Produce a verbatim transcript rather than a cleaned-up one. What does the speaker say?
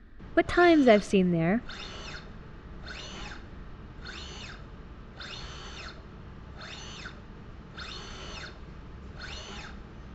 What times I've seen there.